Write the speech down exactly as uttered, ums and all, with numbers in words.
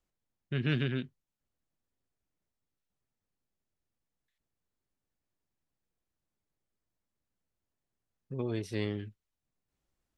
Uy, sí.